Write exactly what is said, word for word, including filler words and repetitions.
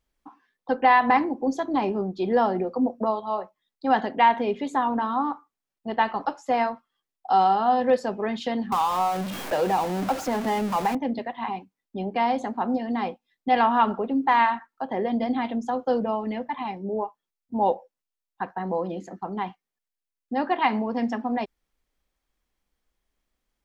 Thực ra bán một cuốn sách này Hường chỉ lời được có một đô thôi. Nhưng mà thật ra thì phía sau đó người ta còn upsell. Ở Research Operation họ tự động upsell thêm, họ bán thêm cho khách hàng những cái sản phẩm như thế này. Nên lỗ hổng của chúng ta có thể lên đến hai trăm sáu mươi tư đô nếu khách hàng mua một hoặc toàn bộ những sản phẩm này. Nếu khách hàng mua thêm sản phẩm này